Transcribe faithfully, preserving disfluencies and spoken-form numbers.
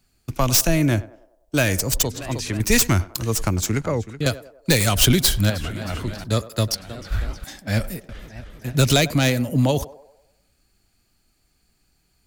de Palestijnen leidt. Of tot antisemitisme. Want dat kan natuurlijk ook. Ja, nee, absoluut. Nee, maar goed, dat, dat, dat, dat lijkt mij een onmogelijk.